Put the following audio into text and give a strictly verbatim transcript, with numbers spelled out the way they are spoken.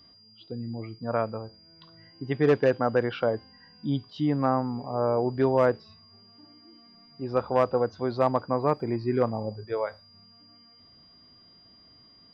что не может не радовать. И теперь опять надо решать, идти нам э, убивать и захватывать свой замок назад или зеленого добивать.